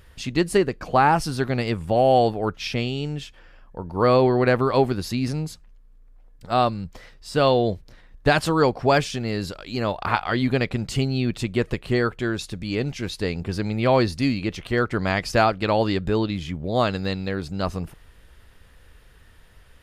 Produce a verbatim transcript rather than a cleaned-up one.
She did say the classes are going to evolve or change or grow or whatever over the seasons. Um, so that's a real question is, you know, are you going to continue to get the characters to be interesting? Because, I mean, you always do. You get your character maxed out, get all the abilities you want, and then there's nothing